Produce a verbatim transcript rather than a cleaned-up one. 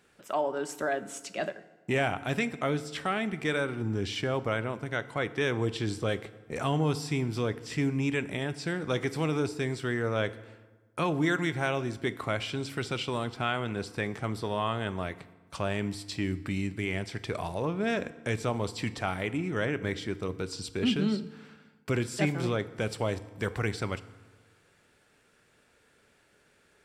with all of those threads together. Yeah, I think I was trying to get at it in this show, but I don't think I quite did, which is like, it almost seems like too neat an answer. Like, it's one of those things where you're like, oh, weird, we've had all these big questions for such a long time, and this thing comes along and like claims to be the answer to all of it. It's almost too tidy, right? It makes you a little bit suspicious. Mm-hmm. But it seems Definitely. like that's why they're putting so much